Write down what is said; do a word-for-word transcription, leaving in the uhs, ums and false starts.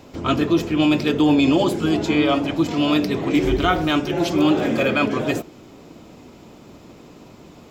Am trecut și prin momentele două mii nouăsprezece, am trecut și prin momentele cu Liviu Dragnea, am trecut și prin momentele în care aveam proteste.